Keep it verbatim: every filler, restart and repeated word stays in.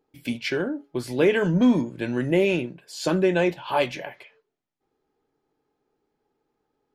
The feature was later moved and renamed Sunday Night Hijack.